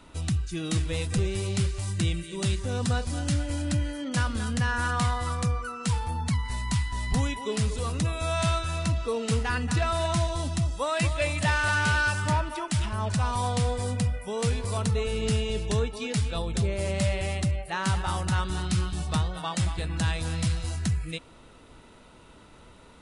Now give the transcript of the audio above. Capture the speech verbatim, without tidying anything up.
Chưa về quê tìm tuổi thơ mất năm nào, vui cùng ruộng nương cùng đàn trâu, với cây đa khóm trúc hào cao, với con đê với chiếc cầu tre đã bao năm vắng bóng chân anh.